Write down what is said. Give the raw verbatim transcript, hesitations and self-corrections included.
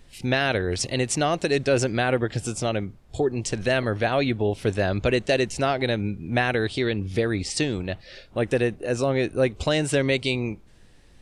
matters. And it's not that it doesn't matter because it's not important to them or valuable for them, but it, that it's not going to matter here and very soon. Like that it, as long as like plans they're making